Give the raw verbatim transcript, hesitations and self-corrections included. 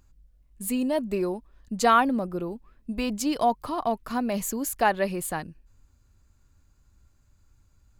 ਜ਼ੀਨਤ ਦਿਓ ਜਾਣ ਮਗਰੋਂ ਬੇਜੀ ਔਖਾ ਔਖਾ ਮਹਿਸੂਸ ਕਰ ਰਹੇ ਸਨ.